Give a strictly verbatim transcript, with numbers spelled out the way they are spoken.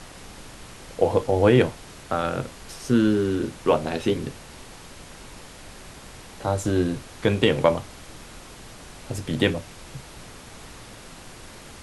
我会我会有，呃，是软的还是硬的？它是跟电有关吗？它是笔电吗？